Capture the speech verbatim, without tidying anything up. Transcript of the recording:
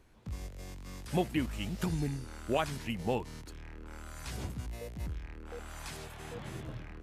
Một điều khiển thông minh One Remote.